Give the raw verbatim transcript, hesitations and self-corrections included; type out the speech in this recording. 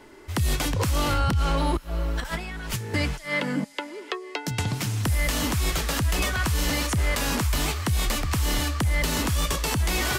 Whoa, honey, I'm a ten. Honey, I'm a ten. Honey, I'm a